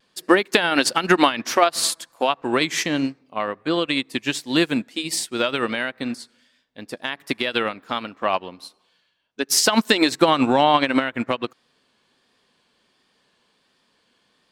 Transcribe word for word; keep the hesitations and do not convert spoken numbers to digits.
This breakdown has undermined trust, cooperation, our ability to just live in peace with other Americans and to act together on common problems. That something has gone wrong in American public